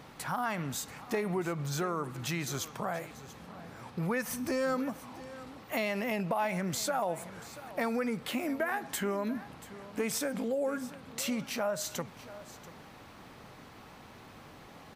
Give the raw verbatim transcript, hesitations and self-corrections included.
times they would observe Jesus pray, with them and, and by himself. And when he came back to them, they said, Lord, teach us to pray.